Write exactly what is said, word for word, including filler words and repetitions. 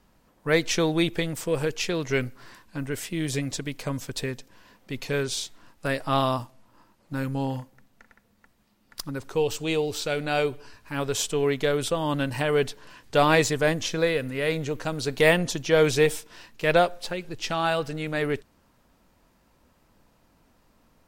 Rachel weeping for her children and refusing to be comforted because they are no more. And of course we also know how the story goes on, and Herod dies eventually, and the angel comes again to Joseph, get up, take the child, and you may return.